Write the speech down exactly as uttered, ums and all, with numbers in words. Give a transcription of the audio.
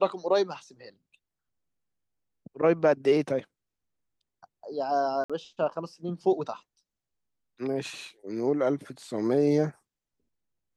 رقم قريب هحسبها لك. قريب بقد ايه طيب؟ يا باشا خمس سنين فوق وتحت. ماشي، نقول ألف وتسعمية